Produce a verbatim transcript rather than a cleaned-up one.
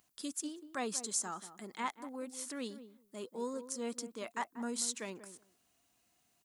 Kitty braced herself, and at the word three, they all exerted their utmost strength.